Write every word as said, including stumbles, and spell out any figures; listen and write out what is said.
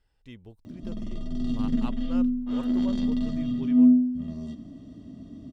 একটি বক্তৃতা দিয়ে বা আপনার বর্তমান পদ্ধতির পরিবর্তন